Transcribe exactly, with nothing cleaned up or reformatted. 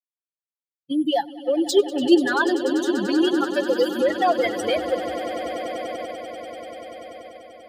India ஒன்று புள்ளி நாலு ஒன்று பில்லியன் மக்கள் தொகை இரண்டாவது இடத்திலே